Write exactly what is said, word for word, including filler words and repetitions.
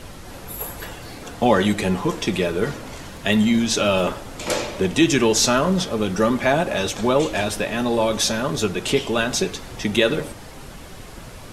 Or you can hook together and use uh, the digital sounds of a drum pad as well as the analog sounds of the kick lancet together.